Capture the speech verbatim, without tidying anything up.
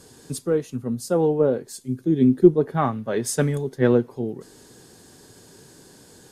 Inspiration from several works, including Kubla Khan by Samuel Taylor Coleridge.